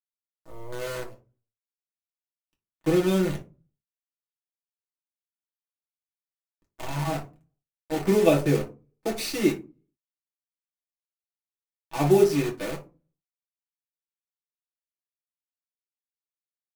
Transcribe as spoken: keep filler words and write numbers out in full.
어, 그러면, 아, 어, 그런 것 같아요. 혹시 아버지일까요?